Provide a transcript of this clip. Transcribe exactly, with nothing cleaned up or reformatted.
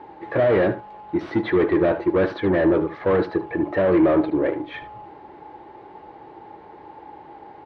Traja is situated at the western end of the forested Penteli mountain range.